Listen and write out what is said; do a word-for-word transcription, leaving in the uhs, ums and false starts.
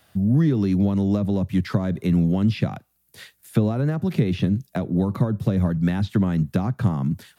really want to level up your tribe in one shot. Fill out an application at work hard play hard mastermind dot com.